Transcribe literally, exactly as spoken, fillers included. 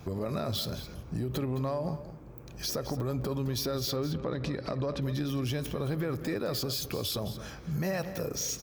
governança. E o tribunal está cobrando então do Ministério da Saúde para que adote medidas urgentes para reverter essa situação. Metas